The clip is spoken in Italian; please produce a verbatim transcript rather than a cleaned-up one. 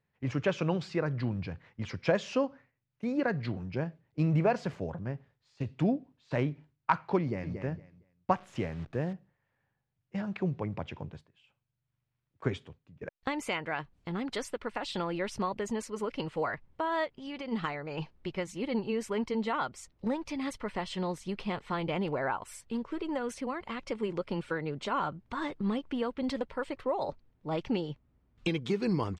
Il successo non si raggiunge, il successo ti raggiunge in diverse forme se tu sei accogliente, paziente e anche un po' in pace con te stesso. Questo ti direi. I'm Sandra, and I'm just the professional your small business was looking for. But you didn't hire me because you didn't use LinkedIn Jobs. LinkedIn has professionals you can't find anywhere else, including those who aren't actively looking for a new job, but might be open to the perfect role, like me. In a given month,